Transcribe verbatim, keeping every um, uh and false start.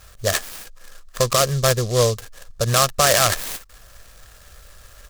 Yes, forgotten by the world, but not by us.